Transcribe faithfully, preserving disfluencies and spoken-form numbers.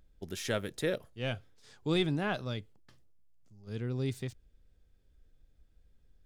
to shove it too. Yeah. Well, even that, like literally fifty